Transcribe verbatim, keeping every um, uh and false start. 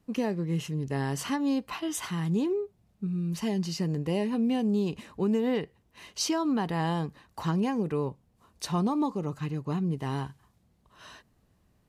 함께하고 계십니다. 삼이팔사 님 음, 사연 주셨는데요. 현미 언니, 오늘 시엄마랑 광양으로 전어 먹으러 가려고 합니다.